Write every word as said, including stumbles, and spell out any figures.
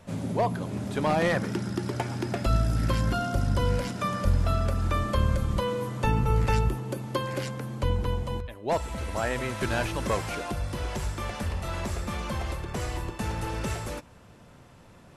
Welcome to Miami. And welcome to the Miami International Boat Show.